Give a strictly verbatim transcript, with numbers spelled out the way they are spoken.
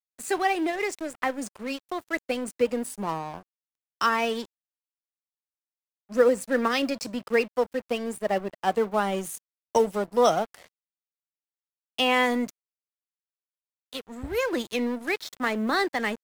so what I noticed was I was grateful for things big and small. I was reminded to be grateful for things that I would otherwise overlook. And it really enriched my month. And I